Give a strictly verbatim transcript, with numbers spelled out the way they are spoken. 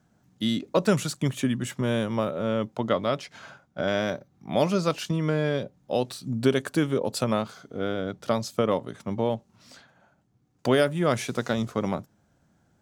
I o tym wszystkim chcielibyśmy ma, e, pogadać. E, może zacznijmy od dyrektywy o cenach e, transferowych, no bo pojawiła się taka informacja.